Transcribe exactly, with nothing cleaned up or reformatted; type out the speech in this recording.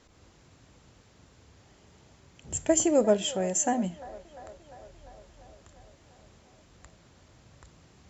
спасибо большое сами